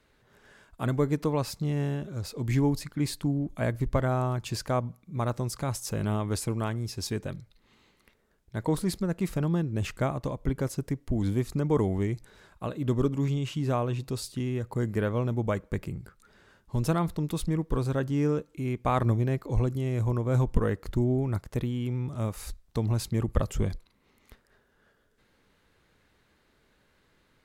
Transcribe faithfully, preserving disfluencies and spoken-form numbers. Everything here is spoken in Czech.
A nebo jak je to vlastně s obživou cyklistů a jak vypadá česká maratonská scéna ve srovnání se světem. Nakousli jsme taky fenomén dneška, a to aplikace typu Zwift nebo Rouvy, ale i dobrodružnější záležitosti, jako je gravel nebo bikepacking. Honza nám v tomto směru prozradil i pár novinek ohledně jeho nového projektu, na kterým v tomhle směru pracuje.